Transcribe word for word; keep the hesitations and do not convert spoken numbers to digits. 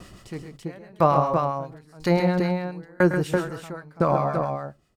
to get involved, understand where the shortcuts are,